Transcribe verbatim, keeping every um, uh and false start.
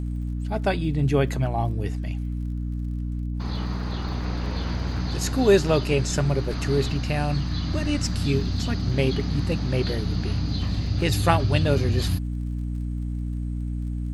So I thought you'd enjoy coming along with me. The school is located in somewhat of a touristy town, but it's cute. It's like Mayberry. You think Mayberry would be. His front windows are just